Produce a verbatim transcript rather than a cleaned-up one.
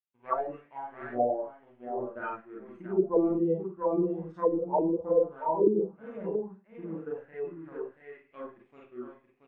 right on the wall, on the wall of that room. He was running, he was running, he was running, all of a sudden, all of a sudden, he was the head, he was the head of the Clippers.